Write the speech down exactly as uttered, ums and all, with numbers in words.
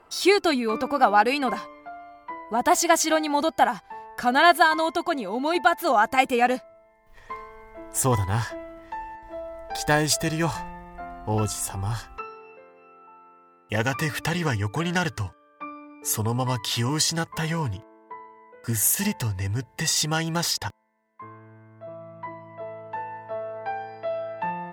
ヒューという男が悪いのだ。私が城に戻ったら必ずあの男に重い罰を与えてやる。そうだな。期待してるよ、王子様。やがて二人は横になると、そのまま気を失ったようにぐっすりと眠ってしまいました。